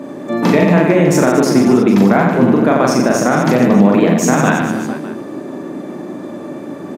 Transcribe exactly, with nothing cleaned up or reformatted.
Dan harga yang seratus ribu lebih murah untuk kapasitas RAM dan memori yang sama.